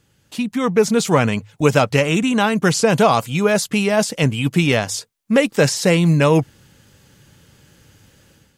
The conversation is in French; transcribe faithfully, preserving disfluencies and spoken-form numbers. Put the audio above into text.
Keep your business running with up to eighty-nine percent off U S P S and U P S. Make the same no